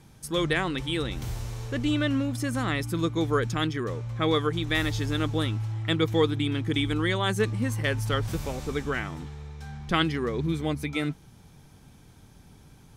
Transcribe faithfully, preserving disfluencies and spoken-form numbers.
slow down the healing. The demon moves his eyes to look over at Tanjiro, however he vanishes in a blink, and before the demon could even realize it, his head starts to fall to the ground. Tanjiro, who's once again